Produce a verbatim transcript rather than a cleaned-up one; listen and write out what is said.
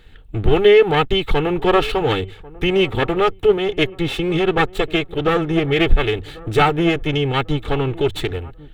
বনে মাটি খনন করার সময় তিনি ঘটনাক্রমে একটি সিংহের বাচ্চাকে কোদাল দিয়ে মেরে ফেলেন, যা দিয়ে তিনি মাটি খনন করছিলেন।